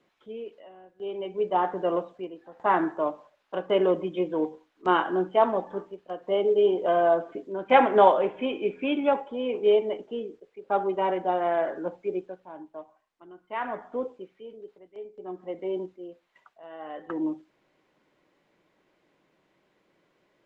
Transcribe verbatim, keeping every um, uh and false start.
chi eh, viene guidato dallo Spirito Santo, fratello di Gesù, ma non siamo tutti fratelli, eh, non siamo, no, il, fi il figlio chi, viene, chi si fa guidare dallo Spirito Santo, ma non siamo tutti figli credenti, non credenti eh, di uno.